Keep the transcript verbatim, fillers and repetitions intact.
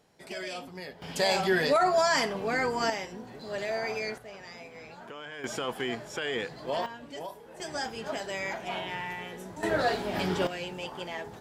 Carry on from here. Tag, you're it. We're one. We're one. Whatever you're saying, I agree. Go ahead, Sophie. Say it. Well, um, just well. to love each other and enjoy making up.